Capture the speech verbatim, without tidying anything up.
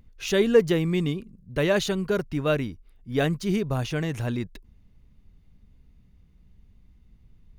शैल जैमिनी, दयाशंकर तिवारी यांचीही भाषणे झालीत.